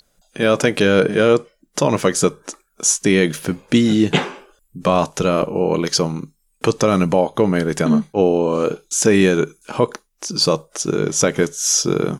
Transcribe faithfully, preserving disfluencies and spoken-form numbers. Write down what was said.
Jag tänker, jag tar nog faktiskt ett steg förbi Batra och liksom puttar henne bakom mig lite grann. Mm. Och säger högt så att eh, säkerhets... Eh,